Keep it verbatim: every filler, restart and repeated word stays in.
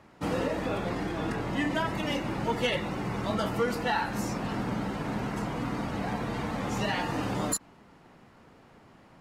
You're not gonna, okay, on the first pass. Exactly.